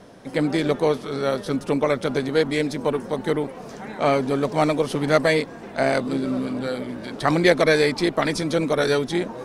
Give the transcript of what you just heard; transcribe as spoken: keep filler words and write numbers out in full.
केमती लोक श्रृंखला चलते जी बीएमसी पक्षर जो लोक मान सुविधा छामुंडिया करा पानी सिंचन करा